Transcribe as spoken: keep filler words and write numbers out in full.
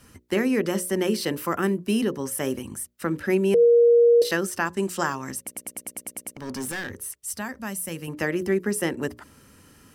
They're your destination for unbeatable savings, from premium show-stopping flowers, desserts. Start by saving thirty-three percent with